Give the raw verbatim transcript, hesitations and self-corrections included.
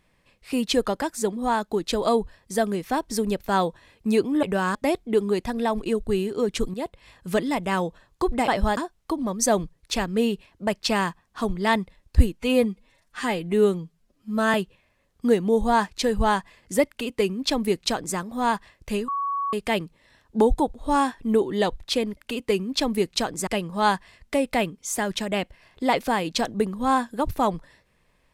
Khi chưa có các giống hoa của châu Âu do người Pháp du nhập vào, những loại đóa Tết được người Thăng Long yêu quý ưa chuộng nhất vẫn là đào, cúc đại hoa, cúc móng rồng, trà my, bạch trà, hồng lan, thủy tiên, hải đường, mai. Người mua hoa, chơi hoa rất kỹ tính trong việc chọn dáng hoa, thế cây cảnh. Bố cục hoa, nụ lộc trên kỹ tính trong việc chọn dáng cành hoa, cây cảnh sao cho đẹp, lại phải chọn bình hoa, góc phòng.